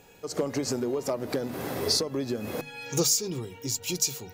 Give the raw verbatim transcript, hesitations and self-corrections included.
countries in the West African sub-region. The scenery is beautiful